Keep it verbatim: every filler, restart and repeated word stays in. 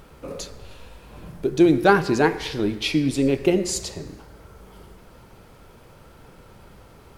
But doing that is actually choosing against him.